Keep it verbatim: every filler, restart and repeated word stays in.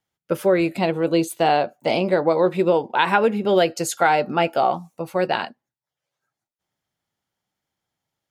before you kind of released the the anger? What were people, how would people like describe Michael before that?